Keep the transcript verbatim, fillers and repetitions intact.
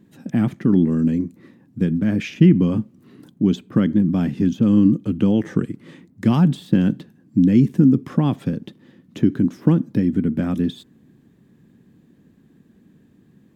after learning that Bathsheba was pregnant by his own adultery. God sent Nathan the prophet to confront David about his